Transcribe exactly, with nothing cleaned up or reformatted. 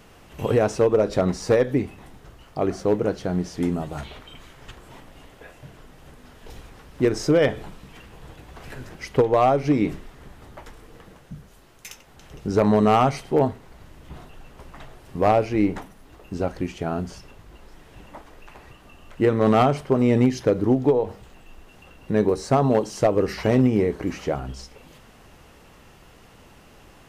Ja se obraćam sebi, ali se obraćam i svima vama. Jer sve što važi za monaštvo, važi za hrišćanstvo. Jer monaštvo nije ništa drugo nego samo savršenije hrišćanstvo.